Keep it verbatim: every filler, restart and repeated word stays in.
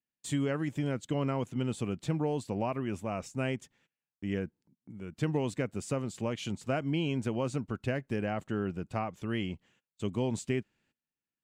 to everything that's going on with the Minnesota Timberwolves. The lottery was last night. The uh, the Timberwolves got the seventh selection, so that means it wasn't protected after the top three. So Golden State